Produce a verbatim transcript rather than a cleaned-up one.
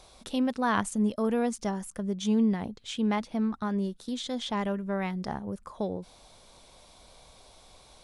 Came at last in the odorous dusk of the June night, she met him on the acacia-shadowed veranda with cold,